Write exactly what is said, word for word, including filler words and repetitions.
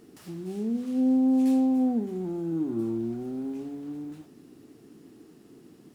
Ooh.